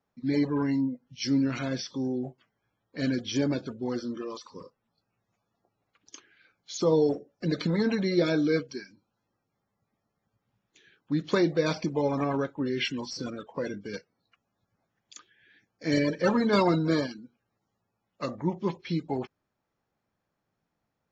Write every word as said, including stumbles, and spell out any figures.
neighboring junior high school, and a gym at the Boys and Girls Club. So in the community I lived in, we played basketball in our recreational center quite a bit. And every now and then, a group of people